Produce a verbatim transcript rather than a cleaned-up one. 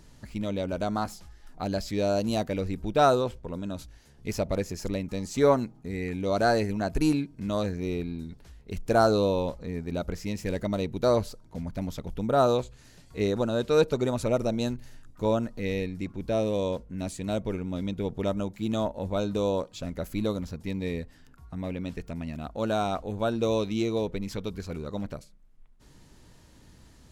imagino le hablará más a la ciudadanía que a los diputados, por lo menos esa parece ser la intención. Eh, lo hará desde un atril, no desde el estrado eh, de la presidencia de la Cámara de Diputados, como estamos acostumbrados. Eh, bueno, de todo esto queremos hablar también con el diputado nacional por el Movimiento Popular Neuquino, Osvaldo Giancafilo, que nos atiende amablemente esta mañana. Hola Osvaldo, Diego Penizzotto te saluda, ¿cómo estás?